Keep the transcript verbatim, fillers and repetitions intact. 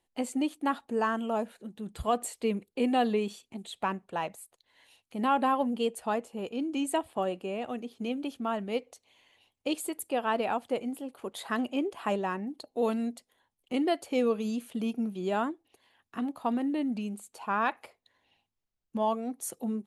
es nicht nach Plan läuft und du trotzdem innerlich entspannt bleibst. Genau darum geht es heute in dieser Folge und ich nehme dich mal mit. Ich sitze gerade auf der Insel Koh Chang in Thailand und in der Theorie fliegen wir am kommenden Dienstag morgens um